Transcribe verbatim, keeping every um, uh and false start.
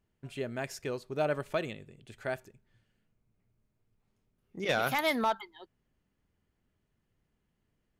G M max skills without ever fighting anything, just crafting. Yeah. You can in Mob and